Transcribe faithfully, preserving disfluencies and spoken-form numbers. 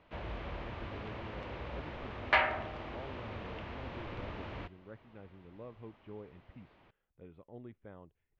Recognizing the love, hope, joy, and peace that is only found